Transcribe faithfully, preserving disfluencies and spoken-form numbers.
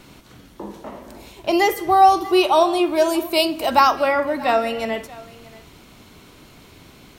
In this world, we only really think about where we're going in a